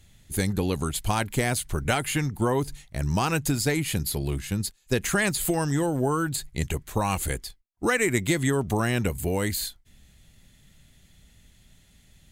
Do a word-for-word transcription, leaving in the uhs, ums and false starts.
Thing delivers podcast production, growth, and monetization solutions that transform your words into profit. Ready to give your brand a voice?